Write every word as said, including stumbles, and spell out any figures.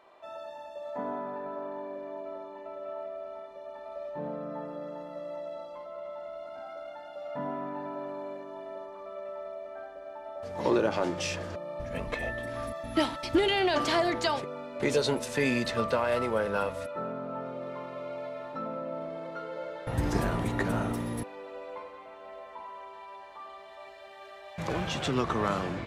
Call it a hunch. Drink it. No, no, no, no, Tyler, don't. If he doesn't feed, he'll die anyway, love. There we go. I want you to look around.